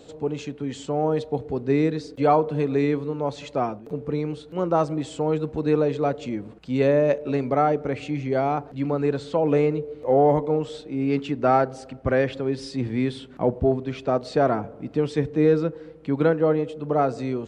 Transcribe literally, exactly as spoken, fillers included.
por instituições, por poderes de alto relevo no nosso Estado. Cumprimos uma das missões do Poder Legislativo, que é lembrar e prestigiar de maneira solene órgãos e entidades que prestam esse serviço ao povo do Estado do Ceará. E tenho certeza que o Grande Oriente do Brasil